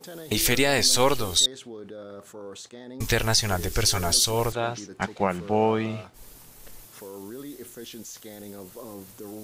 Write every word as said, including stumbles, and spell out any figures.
Hay feria de sordos, internacional de personas sordas, a cual voy.